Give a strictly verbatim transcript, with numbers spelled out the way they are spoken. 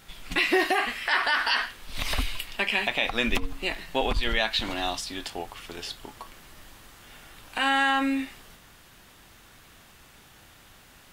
Okay. Okay, Lindy. Yeah. What was your reaction when I asked you to talk for this book? Um...